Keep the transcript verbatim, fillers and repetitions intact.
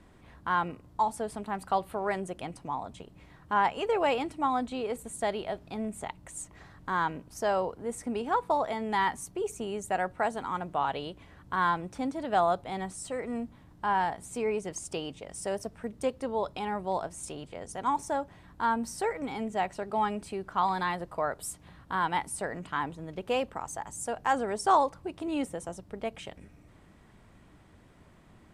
um, also sometimes called forensic entomology. Uh, either way, entomology is the study of insects. Um, so this can be helpful in that species that are present on a body um, tend to develop in a certain uh, series of stages. So it's a predictable interval of stages. And also, um, certain insects are going to colonize a corpse um, at certain times in the decay process. So as a result, we can use this as a prediction.